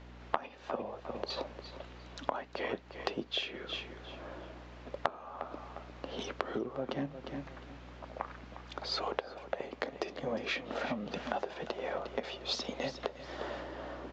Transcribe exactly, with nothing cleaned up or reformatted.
I thought I could teach you uh, Hebrew again, again, sort of a continuation from the other video if you've seen it.